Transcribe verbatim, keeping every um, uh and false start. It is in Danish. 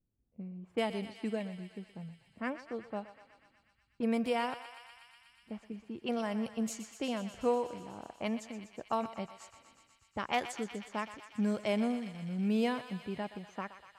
øh, især den psykoanalyse, som Lacan stod for, jamen det er, hvad skal vi sige, en eller anden insisteren på, eller antagelse om, at der altid bliver sagt noget andet, eller noget mere, end det, der bliver sagt